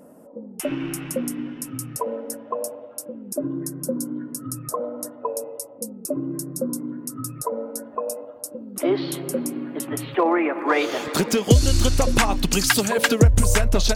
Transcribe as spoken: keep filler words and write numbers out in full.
This is the story of Raiden. Dritte Runde, dritter Part, du bringst zur Hälfte Representer.